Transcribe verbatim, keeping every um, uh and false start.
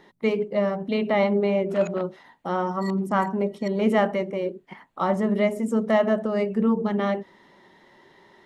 play play time में जब अ, हम साथ में खेलने जाते थे, और जब रेसिस होता था तो एक ग्रुप बना